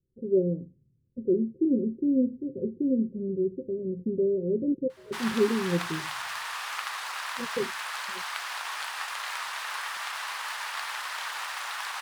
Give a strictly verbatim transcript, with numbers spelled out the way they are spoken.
그게 그러니까 익히면 익히면 씨가 익히면 되는데 씨가 근데 알덴테가 좀 걸리는 거지. 그래서